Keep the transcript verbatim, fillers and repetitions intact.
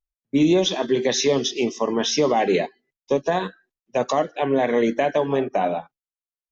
Vídeos, aplicacions i informació vària, tota d'acord amb la realitat augmentada.